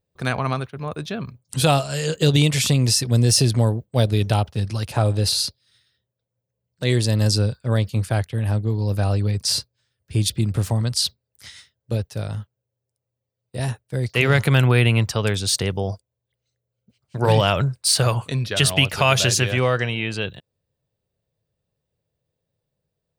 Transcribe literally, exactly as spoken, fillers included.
looking at when I'm on the treadmill at the gym. So it'll be interesting to see when this is more widely adopted, like how this layers in as a, a ranking factor and how Google evaluates page speed and performance. But uh, yeah, very cool. They recommend waiting until there's a stable rollout. Right. So in general, just be cautious if you are going to use it.